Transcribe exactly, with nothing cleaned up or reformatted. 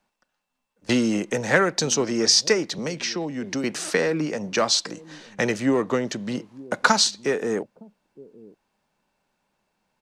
the inheritance or the estate, make sure you do it fairly and justly. And if you are going to be a cust- uh,